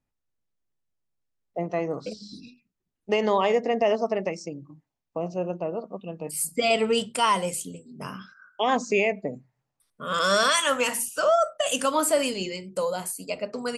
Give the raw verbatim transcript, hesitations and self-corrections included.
treinta y dos. De no, hay de treinta y dos a treinta y cinco. Pueden ser treinta y dos o treinta y cinco. Cervicales, linda. Ah, siete. Ah, no me asuste. ¿Y cómo se dividen todas? Sí, ya que tú me